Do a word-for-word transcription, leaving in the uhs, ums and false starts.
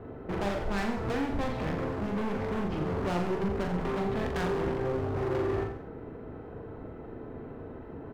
By applying firm pressure using a squeegee while moving from the center outward.